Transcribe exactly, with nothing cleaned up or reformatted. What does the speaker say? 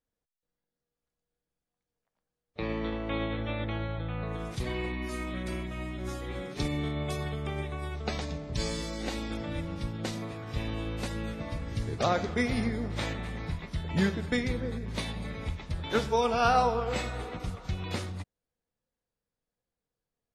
If I could be you, you could be me, just for an hour.